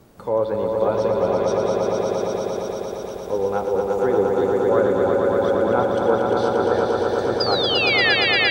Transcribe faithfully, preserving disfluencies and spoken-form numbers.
cause any blessing or will not work freely. Do not torture the students too tightly.